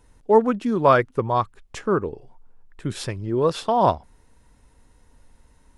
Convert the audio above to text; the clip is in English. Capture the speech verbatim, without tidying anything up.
Or would you like the Mock Turtle to sing you a song?